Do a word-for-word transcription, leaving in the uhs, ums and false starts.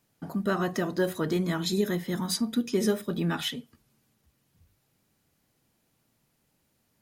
Un comparateur d'offres d'énergie référençant toutes les offres du marché.